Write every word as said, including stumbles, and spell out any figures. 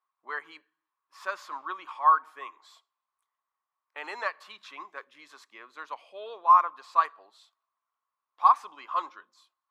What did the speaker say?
where he says some really hard things. And in that teaching that Jesus gives, there's a whole lot of disciples, possibly hundreds,